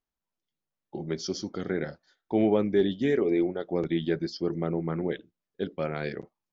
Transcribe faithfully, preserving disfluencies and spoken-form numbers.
Comenzó su carrera como banderillero de una cuadrilla de su hermano Manuel, el panadero.